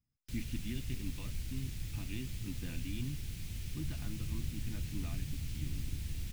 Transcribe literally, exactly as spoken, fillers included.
Sie studierte in Boston, Paris und Berlin unter anderem internationale Beziehungen.